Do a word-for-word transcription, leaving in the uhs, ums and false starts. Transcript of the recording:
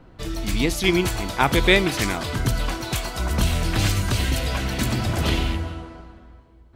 y vía streaming en App Mi Senado.